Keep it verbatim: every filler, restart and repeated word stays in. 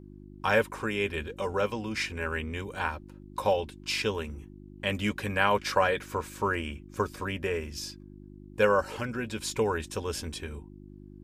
I have created a revolutionary new app called Chilling, and you can now try it for free for three days. There are hundreds of stories to listen to.